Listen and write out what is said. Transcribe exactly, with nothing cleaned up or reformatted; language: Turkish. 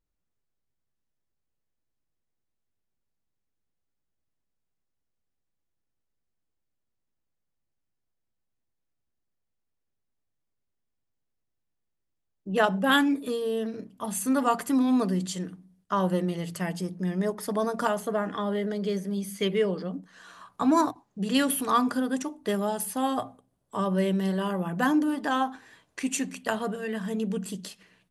Ya ben e, aslında vaktim olmadığı için A V M'leri tercih etmiyorum. Yoksa bana kalsa ben A V M gezmeyi seviyorum. Ama biliyorsun Ankara'da çok devasa A V M'ler var. Ben böyle daha küçük, daha böyle hani butik.